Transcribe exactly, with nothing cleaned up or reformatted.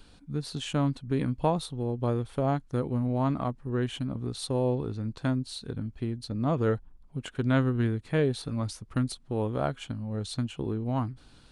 This is shown to be impossible by the fact that when one operation of the soul is intense, it impedes another, which could never be the case unless the principle of action were essentially one.